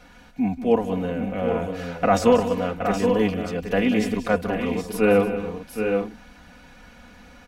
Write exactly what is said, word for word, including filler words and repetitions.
порваны, э, разорваны, отдалены люди, отдалились друг от друга. Вот, э, вот,